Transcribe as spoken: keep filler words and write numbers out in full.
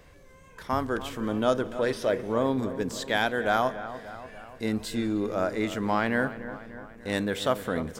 converts from another place like Rome who've been scattered out into uh, Asia Minor, and they're suffering.